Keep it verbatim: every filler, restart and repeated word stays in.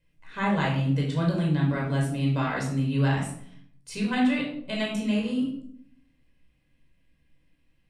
highlighting the dwindling number of lesbian bars in the U S two hundred in nineteen eighty,